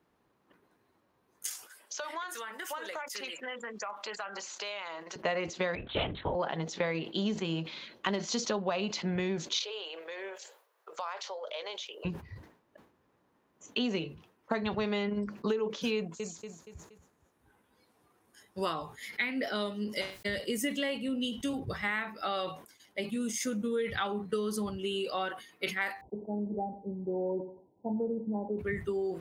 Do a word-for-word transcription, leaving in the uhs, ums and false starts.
So once, once practitioners and doctors understand that it's very gentle and it's very easy and it's just a way to move chi, move vital energy, it's easy. Pregnant women, little kids. Wow. And um, is it like you need to have, uh, like you should do it outdoors only, or it has to be done indoors? Somebody is not able to